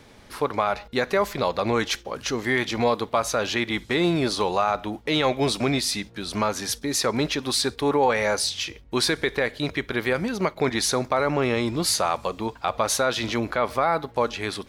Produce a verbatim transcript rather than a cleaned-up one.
formar e até o final da noite pode chover de modo passageiro e bem isolado em alguns municípios, mas especialmente do setor oeste. O C P T A-Quimp prevê a mesma condição para amanhã e no sábado. A passagem de um cavado pode resultar